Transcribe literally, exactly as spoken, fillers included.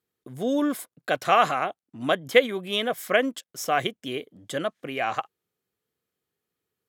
वूल्फ् कथाः मध्ययुगीनफ़्रेञ्च् साहित्ये जनप्रियाः।